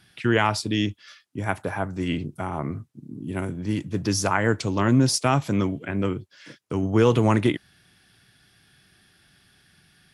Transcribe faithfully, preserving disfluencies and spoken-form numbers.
curiosity. You have to have the, um, you know, the the desire to learn this stuff, and the and the the will to want to get